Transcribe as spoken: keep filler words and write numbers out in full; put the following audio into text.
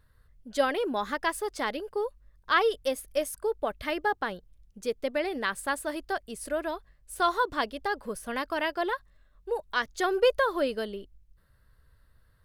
ଜଣେ ମହାକାଶଚାରୀଙ୍କୁ ଆଇ.ଏସ୍.ଏସ୍.କୁ ପଠାଇବା ପାଇଁ ଯେତେବେଳେ ନାସା ସହିତ ଇସ୍ରୋର ସହଭାଗିତା ଘୋଷଣା କରାଗଲା, ମୁଁ ଆଚମ୍ବିତ ହୋଇଗଲି!